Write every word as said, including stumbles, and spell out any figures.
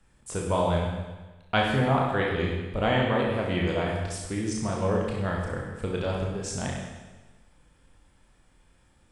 said Balin. I fear not greatly, but I am right heavy that I have displeased my lord King Arthur for the death of this knight.